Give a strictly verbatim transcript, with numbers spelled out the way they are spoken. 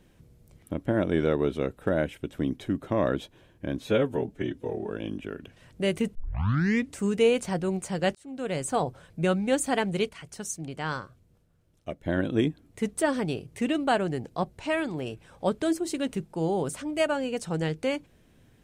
Apparently there was a crash between two cars and several people were injured. 네, 두 대의 자동차가 충돌해서 몇몇 사람들이 다쳤습니다. Apparently? 듣자 하니 들은 바로는 apparently 어떤 소식을 듣고 상대방에게 전할 때